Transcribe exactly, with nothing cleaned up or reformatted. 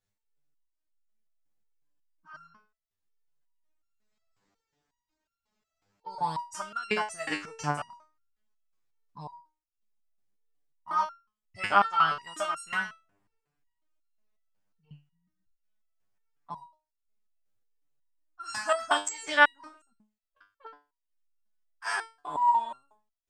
어, 잔나비 같은 애들 그렇게 하잖아. 어. 아, 배가가 여자 가수야? 음. 어. 치즈가. 어.